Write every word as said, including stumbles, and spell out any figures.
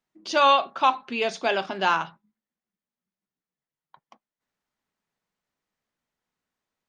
To copi os gwelwch yn dda.